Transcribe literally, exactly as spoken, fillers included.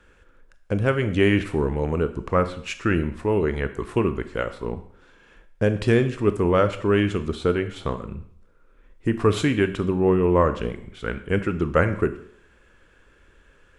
And having gazed for a moment at the placid stream flowing at the foot of the castle, and tinged with the last rays of the setting sun, he proceeded to the royal lodgings, and entered the banquet